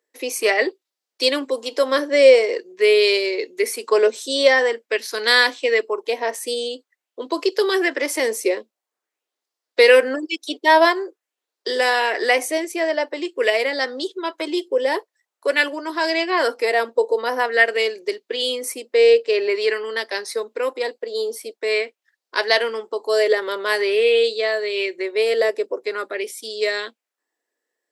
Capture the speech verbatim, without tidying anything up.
artificial tiene un poquito más de, de, de psicología del personaje, de por qué es así, un poquito más de presencia, pero no le quitaban la, la esencia de la película, era la misma película con algunos agregados, que era un poco más de hablar del, del príncipe, que le dieron una canción propia al príncipe, hablaron un poco de la mamá de ella, de, de Bella, que por qué no aparecía.